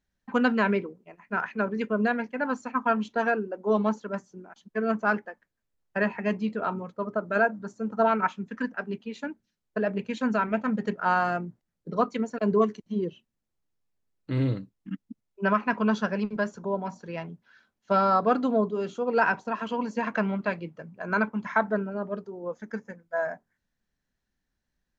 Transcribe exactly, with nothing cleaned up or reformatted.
كنا بنعمله، يعني إحنا إحنا already كنا بنعمل كده، بس إحنا كنا بنشتغل جوّه مصر بس، عشان كده أنا سألتك هل الحاجات دي تبقى مرتبطة ببلد؟ بس أنت طبعًا عشان فكرة application فالapplications عامةً بتبقى بتغطي مثلًا دول كتير. إمم. إنما إحنا كنا شغالين بس جوّه مصر يعني. فبرضه موضوع الشغل لأ، بصراحة شغل السياحة كان ممتع جدًا، لإن أنا كنت حابة إن أنا برضه فكرة ال